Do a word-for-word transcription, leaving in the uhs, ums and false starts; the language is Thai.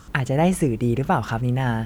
อาจจะได้สื่อดีหรือเปล่าครับนีนา